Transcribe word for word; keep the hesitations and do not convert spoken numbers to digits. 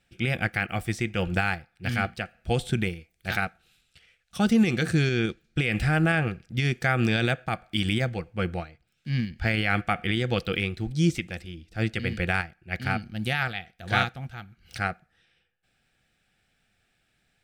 เลี่ยงอาการออฟฟิศซินโดรมได้นะครับจาก Post Today นะครับข้อที่หนึ่งก็คือเปลี่ยนท่านั่งยืดกล้ามเนื้อและปรับอิริยาบถบ่อยๆพยายามปรับอิริยาบถตัวเองทุกยี่สิบนาทีเท่าที่จะเป็นไปได้นะครับมันยากแหละแต่ว่าต้องทำครับ